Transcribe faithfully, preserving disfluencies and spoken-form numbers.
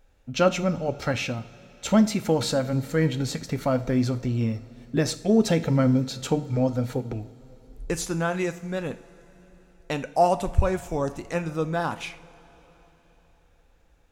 Judgment or pressure, twenty-four seven, three hundred sixty-five days of the year. Let's all take a moment to talk more than football. It's the ninetieth minute, and all to play for at the end of the match.